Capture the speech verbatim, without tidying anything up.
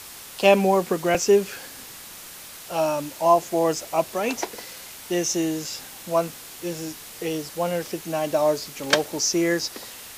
Kenmore Progressive, um, all floors upright. This is one. This is is one hundred fifty-nine dollars at your local Sears.